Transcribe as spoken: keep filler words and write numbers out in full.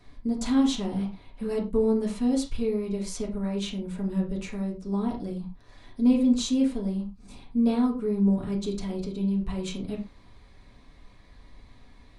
Natasha, who had borne the first period of separation from her betrothed lightly, and even cheerfully, now grew more agitated and impatient.